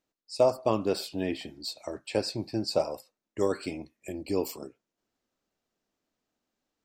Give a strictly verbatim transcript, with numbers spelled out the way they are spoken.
Southbound destinations are Chessington South, Dorking and Guildford.